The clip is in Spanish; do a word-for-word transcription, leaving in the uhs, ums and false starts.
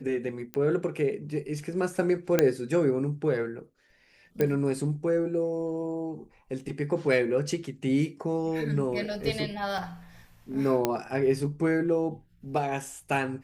de, de mi pueblo, porque yo- es que es más también por eso. Yo vivo en un pueblo, pero no es un pueblo, el típico pueblo chiquitico, que no, no es tienen un, nada. no, a- es un pueblo bastante